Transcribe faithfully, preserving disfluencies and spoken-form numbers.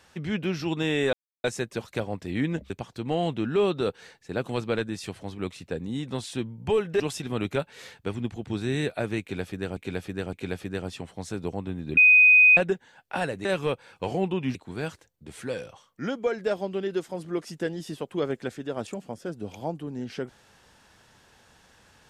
Début de journée à sept heures quarante et un, département de l'Aude. C'est là qu'on va se balader sur France Bleu Occitanie. Dans ce bol d'air, Sylvain Leca, bah vous nous proposez avec la Fédérac et la Fédérac et la Fédération Française de Randonnée de l'Aude à la dernière rando du découverte de fleurs. Le bol d'air randonnée de France Bleu Occitanie, c'est surtout avec la Fédération Française de Randonnée. Chaque